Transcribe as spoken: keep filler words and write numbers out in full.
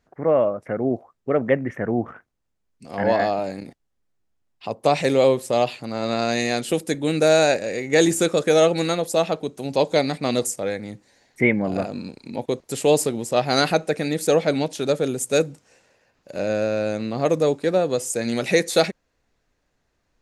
كرة صاروخ، كرة بجد صاروخ. هو انا يعني حطها حلو قوي بصراحة. انا انا يعني شفت الجون ده جالي ثقة كده، رغم ان انا بصراحة كنت متوقع ان احنا هنخسر يعني. سيم والله. آم، ما كنتش واثق بصراحة. انا حتى كان نفسي اروح الماتش ده في الاستاد آه، النهارده وكده، بس يعني ما لحقتش